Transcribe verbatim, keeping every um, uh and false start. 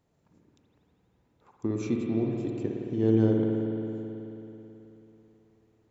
включить мультики я ляля